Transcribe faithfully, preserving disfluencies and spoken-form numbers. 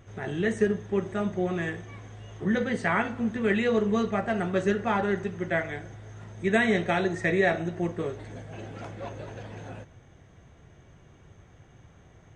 நல்ல செருப்பு போட்டு தான் போனேன். உள்ள போய் சாமி கும்பிட்டு வெளியே வரும்போது பார்த்தா நம்ம செருப்பு ஆரோ எடுத்துட்டு போயிட்டாங்க. இதான் என் காலுக்கு சரியா இருந்து போட்டு வச்சு